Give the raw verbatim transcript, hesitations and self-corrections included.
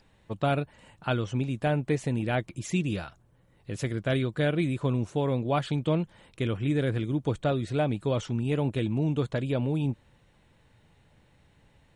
derrotar a los militantes en Irak y Siria. El secretario Kerry dijo en un foro en Washington que los líderes del grupo Estado Islámico asumieron que el mundo estaría muy